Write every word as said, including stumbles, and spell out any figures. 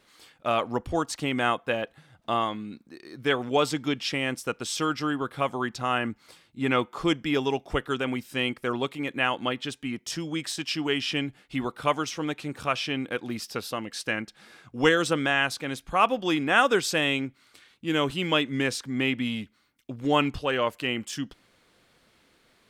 uh, reports came out that um, there was a good chance that the surgery recovery time, you know, could be a little quicker than we think. They're looking at now, it might just be a two-week situation. He recovers from the concussion, at least to some extent, wears a mask, and is probably, now they're saying, you know, he might miss maybe one playoff game, two